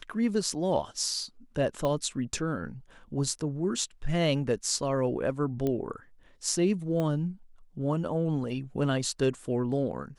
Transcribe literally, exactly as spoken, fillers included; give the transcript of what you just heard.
grievous loss, that thought's return, was the worst pang that sorrow ever bore, save one, one only, when I stood forlorn,